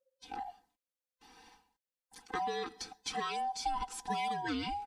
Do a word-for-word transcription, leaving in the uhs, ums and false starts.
I'm not trying to explain away